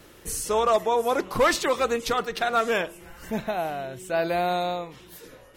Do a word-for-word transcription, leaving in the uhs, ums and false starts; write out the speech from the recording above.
سورا با ما رو کشت بخواد این چهار تا کلمه. سلام